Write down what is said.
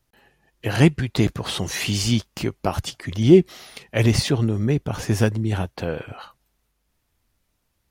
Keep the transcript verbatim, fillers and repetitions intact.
Réputée pour son physique particulier, elle est surnommée par ses admirateurs.